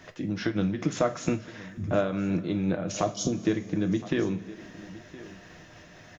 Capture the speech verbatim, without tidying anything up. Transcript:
im schönen Mittelsachsen, ähm, in Sachsen direkt in der Mitte und